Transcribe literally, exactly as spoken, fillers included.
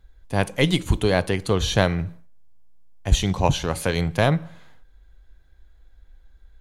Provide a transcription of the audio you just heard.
Tehát egyik futójátéktól sem esünk hasra szerintem.